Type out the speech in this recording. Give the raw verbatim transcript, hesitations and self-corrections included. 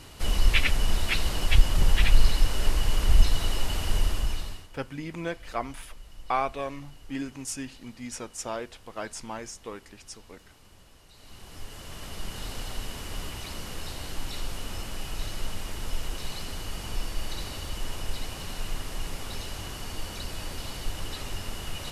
Verbliebene Krampfadern bilden sich in dieser Zeit bereits meist deutlich zurück.